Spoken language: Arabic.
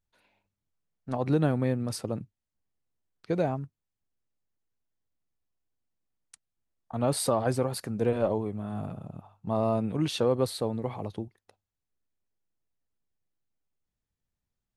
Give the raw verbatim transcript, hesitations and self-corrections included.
نقعد لنا يومين مثلا كده يا عم. انا لسه عايز اروح اسكندريه قوي، ما ما نقول للشباب بس ونروح على طول.